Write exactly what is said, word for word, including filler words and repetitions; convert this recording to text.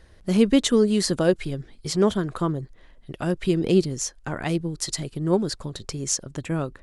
The habitual use of opium is not uncommon, and opium eaters are able to take enormous quantities of the drug.